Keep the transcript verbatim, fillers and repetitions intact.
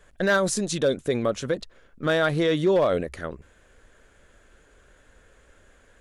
And now, since you don't think much of it, may I hear your own account?